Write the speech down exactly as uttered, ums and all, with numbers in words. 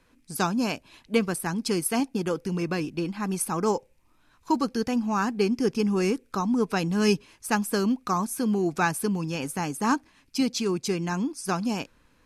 Gió nhẹ, đêm và sáng trời rét, nhiệt độ từ mười bảy đến hai mươi sáu độ. Khu vực từ Thanh Hóa đến Thừa Thiên Huế có mưa vài nơi, sáng sớm có sương mù và sương mù nhẹ rải rác, trưa chiều trời nắng, gió nhẹ.